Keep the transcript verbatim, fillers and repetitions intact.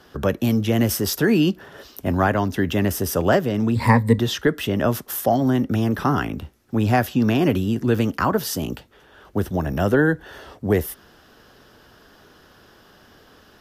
But in Genesis three, and right on through Genesis eleven, we have the description of fallen mankind. We have humanity living out of sync with one another, with